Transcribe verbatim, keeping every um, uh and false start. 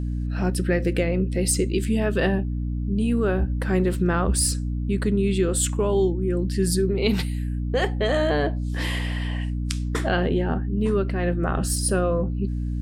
how to play the game. They said if you have a newer kind of mouse, you can use your scroll wheel to zoom in. uh, yeah, newer kind of mouse. So you